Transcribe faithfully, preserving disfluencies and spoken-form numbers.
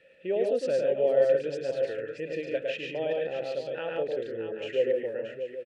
He also sent a wire to his sister, hinting that she might have some apple to rouge ready for him.